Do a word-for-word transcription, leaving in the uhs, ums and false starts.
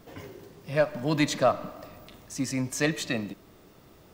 Herr Woditschka, Sie sind selbstständig.